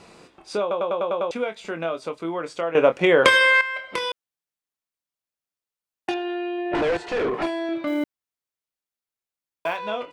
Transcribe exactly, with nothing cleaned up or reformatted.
So, two extra notes. So if we were to start it up here, and there's two. That note,